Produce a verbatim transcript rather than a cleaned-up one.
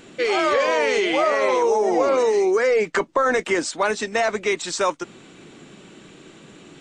Hey, hey, whoa, hey, whoa, whoa, hey, Copernicus, why don't you navigate yourself to...